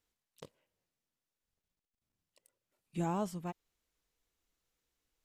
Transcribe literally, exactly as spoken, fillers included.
Ja, soweit